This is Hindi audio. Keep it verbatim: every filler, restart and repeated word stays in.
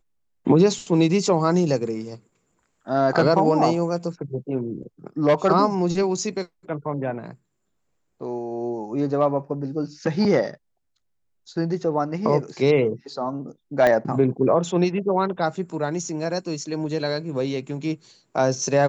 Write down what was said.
मुझे सुनिधि चौहान ही लग रही है। अगर कंफर्म वो हो नहीं आप? होगा तो फिर नितिन। लॉक कर हाँ, दूं? मुझे उसी पे कंफर्म जाना है। तो ये जवाब आपका बिल्कुल सही है। सुनिधि चौहान ने ही ओके। ये सॉन्ग गाया था। बिल्कुल, और सुनिधि चौहान काफी पुरानी सिंगर है, तो इसलिए मुझे लगा कि वही है, क्योंकि अ, श्रेया